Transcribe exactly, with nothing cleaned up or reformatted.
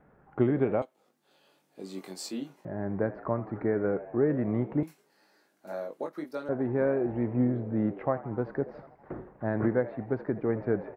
glued it up, as you can see, and that's gone together really neatly. Uh, what we've done over here is we've used the Triton biscuits, and we've actually biscuit jointed